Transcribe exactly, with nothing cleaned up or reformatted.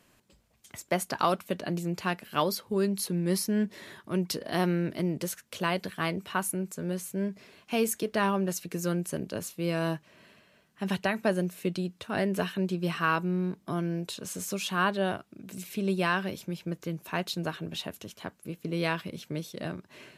das beste Outfit an diesem Tag rausholen zu müssen und ähm, in das Kleid reinpassen zu müssen. Hey, es geht darum, dass wir gesund sind, dass wir einfach dankbar sind für die tollen Sachen, die wir haben. Und es ist so schade, wie viele Jahre ich mich mit den falschen Sachen beschäftigt habe, wie viele Jahre ich mich ähm,